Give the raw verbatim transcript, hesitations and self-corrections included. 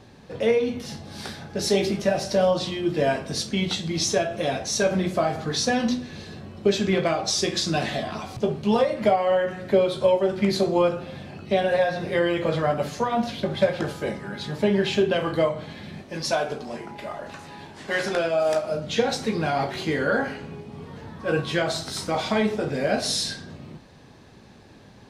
Eight, the safety test tells you that the speed should be set at seventy-five percent, which should be about six and a half. The blade guard goes over the piece of wood, and it has an area that goes around the front to protect your fingers. Your fingers should never go inside the blade guard. There's an uh, adjusting knob here that adjusts the height of this.